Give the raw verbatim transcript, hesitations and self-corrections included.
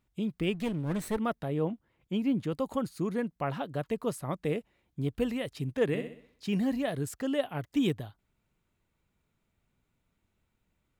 ᱤᱧ ᱯᱮᱜᱮᱞ ᱢᱚᱬᱮ ᱥᱮᱨᱢᱟ ᱛᱟᱭᱚᱢ ᱤᱧᱨᱮᱱ ᱡᱚᱛᱚᱠᱷᱚᱱ ᱥᱩᱨ ᱨᱮᱱ ᱯᱟᱲᱦᱟᱜ ᱜᱟᱛᱮ ᱠᱚ ᱥᱟᱶᱛᱮ ᱧᱮᱯᱮᱞ ᱨᱮᱭᱟᱜ ᱪᱤᱱᱛᱟᱹ ᱨᱮ ᱪᱤᱱᱦᱟᱹ ᱨᱮᱭᱟᱜ ᱨᱟᱹᱥᱠᱟᱹ ᱞᱮ ᱟᱹᱲᱛᱤ ᱮᱫᱟ ᱾